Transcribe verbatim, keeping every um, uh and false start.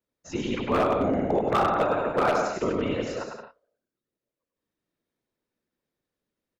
zihirwa mu ngoma rwasiro neza.